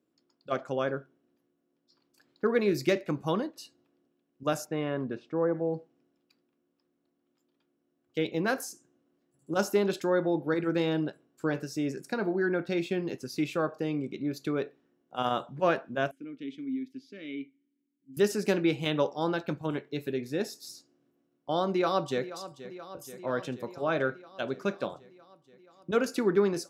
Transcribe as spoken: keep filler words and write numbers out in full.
dot collider. Here we're going to use get component less than destroyable. Okay, and that's less than destroyable, greater than parentheses. It's kind of a weird notation. It's a C sharp thing. You get used to it. Uh, but that's the notation we use to say this is going to be a handle on that component if it exists on the object, the object, the object, R H Info Collider that we clicked on. Notice too, we're doing this